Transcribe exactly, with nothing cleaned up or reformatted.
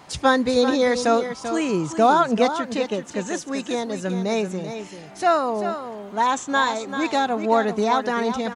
It's fun being fun here, being so, here, so please, please go out and get your tickets because this weekend is amazing. Is amazing. So, so last night, last night we got awarded, the Al Downing Tampa